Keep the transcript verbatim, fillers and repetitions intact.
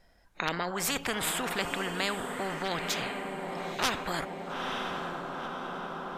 Am auzit în sufletul meu o voce: apăr!